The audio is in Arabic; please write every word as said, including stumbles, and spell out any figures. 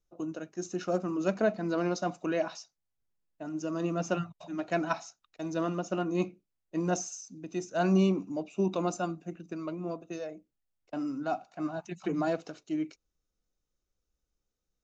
كنت ركزت شويه في المذاكره كان زماني مثلا في كليه احسن، كان زماني مثلا في مكان احسن، كان زمان مثلا ايه الناس بتسالني مبسوطه مثلا بفكره المجموع بتاعي، كان لا كان هتفرق معايا في تفكيري.